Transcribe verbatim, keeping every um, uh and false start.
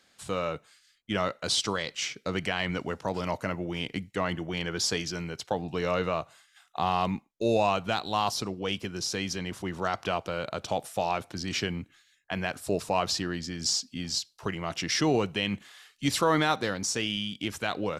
for, you know, a stretch of a game that we're probably not going to win, going to win of a season that's probably over. Um, or that last sort of week of the season, if we've wrapped up a, a top five position and that four five series is is pretty much assured, then you throw him out there and see if that works.